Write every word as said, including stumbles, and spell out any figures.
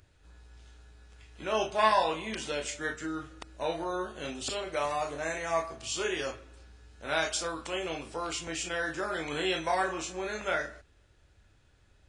You know, Paul used that scripture over in the synagogue in Antioch of Pisidia in Acts thirteen on the first missionary journey when he and Barnabas went in there.